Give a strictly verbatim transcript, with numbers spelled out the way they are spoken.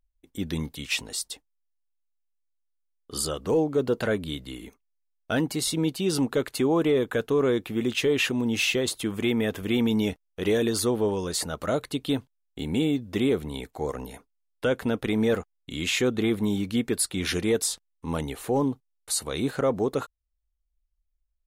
идентичность. Задолго до трагедии. Антисемитизм как теория, которая к величайшему несчастью время от времени реализовывалась на практике, имеет древние корни. Так, например, еще древнеегипетский жрец Манифон в своих работах